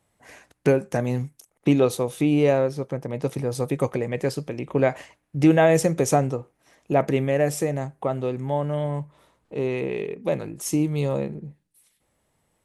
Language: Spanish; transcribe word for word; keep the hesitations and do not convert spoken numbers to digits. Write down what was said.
Pero también filosofía, esos planteamientos filosóficos que le mete a su película de una vez empezando. La primera escena, cuando el mono, eh, bueno, el simio, el-